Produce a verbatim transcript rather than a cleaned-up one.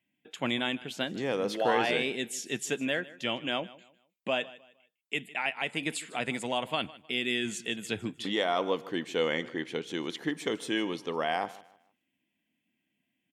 twenty-nine percent. Yeah, that's Why crazy. Why it's it's sitting there, don't know. But it, I, I think it's I think it's a lot of fun. It is it is a hoot. Yeah, I love Creepshow and Creepshow two. Was Creepshow two was the raft?